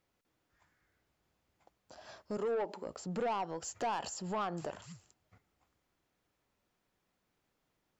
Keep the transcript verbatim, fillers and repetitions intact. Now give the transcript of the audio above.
роблокс бравл старс вандер